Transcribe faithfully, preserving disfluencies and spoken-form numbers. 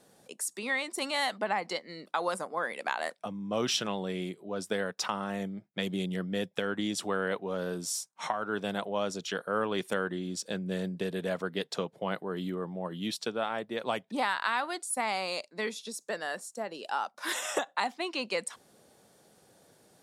experiencing it, but I didn't, I wasn't worried about it. Emotionally, was there a time maybe in your mid thirties where it was harder than it was at your early thirties? And then did it ever get to a point where you were more used to the idea? Like, yeah, I would say there's just been a steady up. I think it gets